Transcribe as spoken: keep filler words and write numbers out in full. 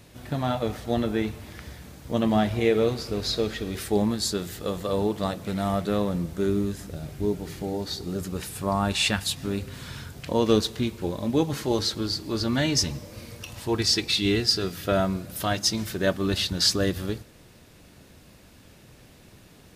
Come out of one of the one of my heroes, those social reformers of, of old, like Bernardo and Booth, uh, Wilberforce, Elizabeth Fry, Shaftesbury, all those people. And Wilberforce was, was amazing. forty-six years of um, fighting for the abolition of slavery.